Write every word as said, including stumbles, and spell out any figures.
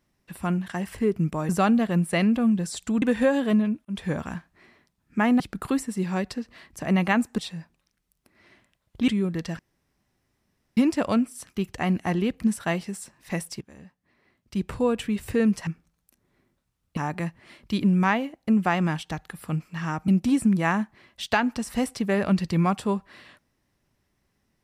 von Ralf Hildenbold, besonderen Sendung des Studios. Liebe Hörerinnen und Hörer, mein, ich begrüße Sie heute zu einer ganz bestimmten Studioliteratur. Hinter uns liegt ein erlebnisreiches Festival, die Poetry Film Tage, die im Mai in Weimar stattgefunden haben. In diesem Jahr stand das Festival unter dem Motto